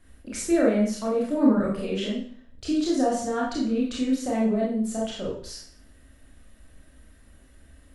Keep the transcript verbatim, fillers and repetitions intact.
Experience on a former occasion teaches us not to be too sanguine in such hopes.